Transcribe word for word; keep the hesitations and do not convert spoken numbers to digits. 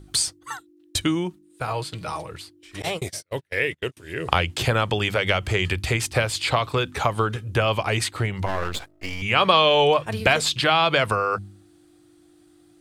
two thousand dollars. Jeez. Okay, good for you. I cannot believe I got paid to taste test chocolate-covered Dove ice cream bars. Yummo! Best get... job ever.